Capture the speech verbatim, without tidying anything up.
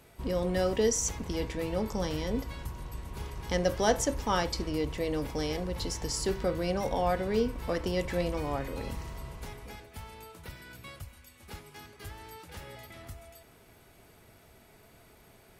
You'll notice the adrenal gland and the blood supply to the adrenal gland, which is the suprarenal artery or the adrenal artery.